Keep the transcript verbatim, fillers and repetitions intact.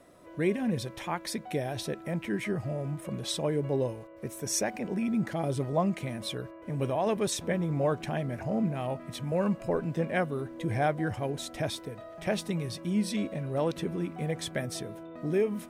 Radon is a toxic gas that enters your home from the soil below. It's the second leading cause of lung cancer, and with all of us spending more time at home now, it's more important than ever to have your house tested. Testing is easy and relatively inexpensive. Live